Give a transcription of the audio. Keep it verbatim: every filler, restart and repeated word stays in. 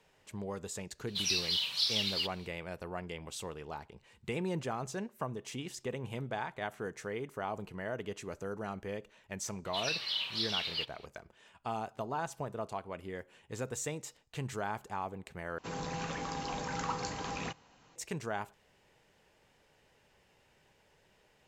more the Saints could be doing in the run game, that the run game was sorely lacking. Damian Johnson from the Chiefs, getting him back after a trade for Alvin Kamara to get you a third round pick and some guard, you're not going to get that with them. Uh, the last point that I'll talk about here is that the Saints can draft Alvin Kamara. Saints can draft